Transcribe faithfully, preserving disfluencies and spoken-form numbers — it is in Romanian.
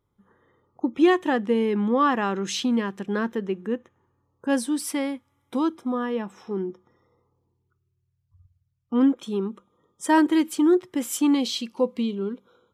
Cu piatra de moară a rușinii atârnată de gât, căzuse tot mai afund. Un timp s-a întreținut pe sine și copilul